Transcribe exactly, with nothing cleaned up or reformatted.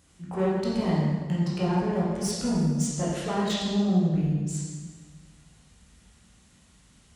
groped again and gathered up the spoons that flashed in the moonbeams.